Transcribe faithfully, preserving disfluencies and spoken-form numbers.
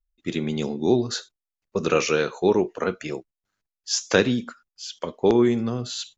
переменил голос и, подражая хору, пропел: «Старик, спокойно,